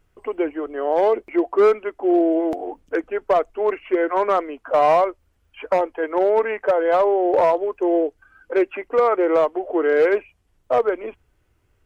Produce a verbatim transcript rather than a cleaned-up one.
de juniori, jucând cu echipa turcie în non amical, și antrenorii care au, au avut o reciclare la București, a venit